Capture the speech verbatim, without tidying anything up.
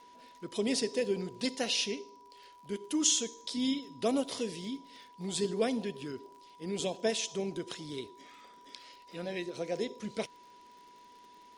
Le premier, c'était de nous détacher de tout ce qui, dans notre vie, nous éloigne de Dieu et nous empêche donc de prier. Et on avait regardé plus particulièrement